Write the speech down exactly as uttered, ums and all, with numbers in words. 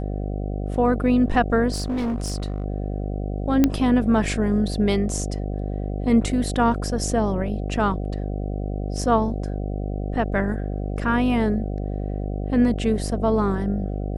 four green peppers, minced, one can of mushrooms, minced, and two stalks of celery, chopped, salt, pepper, cayenne, and the juice of a lime.